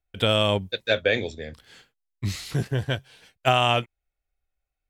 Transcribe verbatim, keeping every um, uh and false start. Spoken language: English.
But, uh, that, that Bengals game. uh,